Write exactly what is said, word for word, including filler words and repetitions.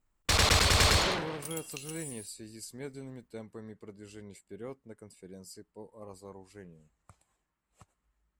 Я выражаю сожаление в связи с медленными темпами продвижения вперед на Конференции по разоружению.